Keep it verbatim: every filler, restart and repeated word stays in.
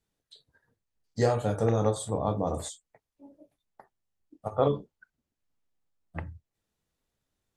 يعرف يعتمد على نفسه لو قعد مع نفسه. أقل.